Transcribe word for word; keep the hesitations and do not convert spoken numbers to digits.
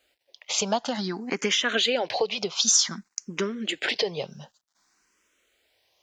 Ces matériaux étaient chargés en produits de fission, dont du plutonium.